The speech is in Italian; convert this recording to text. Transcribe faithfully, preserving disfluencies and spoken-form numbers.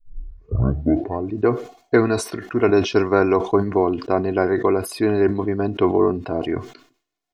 Pallido è una struttura del cervello coinvolta nella regolazione del movimento volontario.